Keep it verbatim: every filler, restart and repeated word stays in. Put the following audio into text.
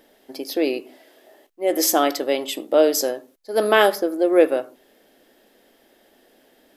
twenty-three, near the site of ancient Boza, to the mouth of the river.